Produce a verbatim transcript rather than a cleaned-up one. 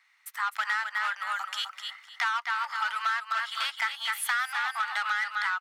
स्थापना गर्नु कि टापुहरूमा कहिलेकाहीँ सानो अन्डमान